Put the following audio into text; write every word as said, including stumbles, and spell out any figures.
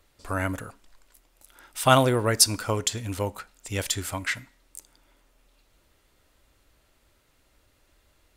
parameter. Finally, we'll write some code to invoke the F two function.